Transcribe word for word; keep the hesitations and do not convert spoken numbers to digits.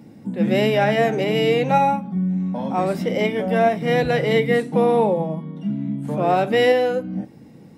Det ved jeg, jeg mener, og hvis jeg ikke gør, heller ikke på. For jeg ved,